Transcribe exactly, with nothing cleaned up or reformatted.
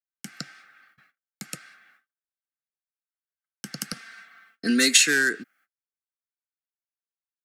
And make sure